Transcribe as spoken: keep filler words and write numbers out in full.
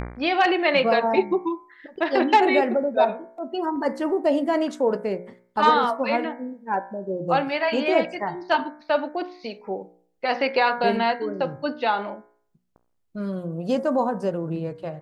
ये वाली मैं नहीं करती हूँ। मतलब यहीं पर नहीं गड़बड़ हो जाती है, क्योंकि हम बच्चों को कहीं का नहीं छोड़ते, अगर हाँ उसको वही हर ना। चीज हाथ में दे और दें। मेरा ये ये तो है कि अच्छा तुम है। सब सब कुछ सीखो, कैसे क्या करना है, तुम बिल्कुल। सब कुछ जानो। हम्म, ये तो बहुत जरूरी है, खैर।